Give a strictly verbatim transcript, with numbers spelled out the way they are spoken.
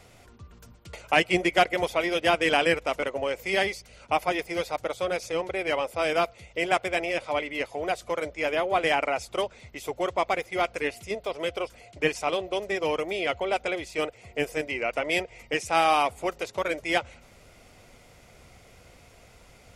Hay que indicar que hemos salido ya de la alerta, pero como decíais, ha fallecido esa persona, ese hombre de avanzada edad, en la pedanía de Jabalí Viejo. Una escorrentía de agua le arrastró y su cuerpo apareció a trescientos metros del salón donde dormía con la televisión encendida. También esa fuerte escorrentía